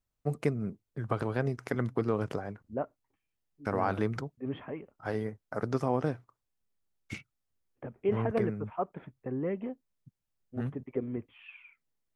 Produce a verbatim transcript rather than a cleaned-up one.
ممكن البغبغان يتكلم بكل لغات العالم. لا، ده لو ده علمته دي مش حقيقة. هي ردة وراك. طب ايه الحاجة اللي ممكن. بتتحط في التلاجة وما مم. بتتجمدش؟